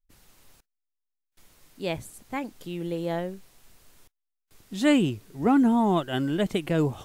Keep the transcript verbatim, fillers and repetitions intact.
Yes, thank you, Leo. Z, run hard and let it go